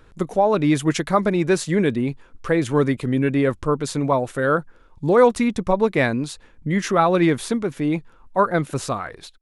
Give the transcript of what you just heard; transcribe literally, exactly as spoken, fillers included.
The qualities which accompany this unity, praiseworthy community of purpose and welfare, loyalty to public ends, mutuality of sympathy, are emphasized.